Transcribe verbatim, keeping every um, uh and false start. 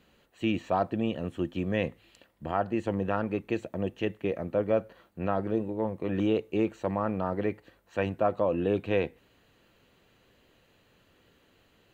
सी सातवीं अनुसूची में भारतीय संविधान के किस अनुच्छेद के अंतर्गत नागरिकों के लिए एक समान नागरिक संहिता का उल्लेख है?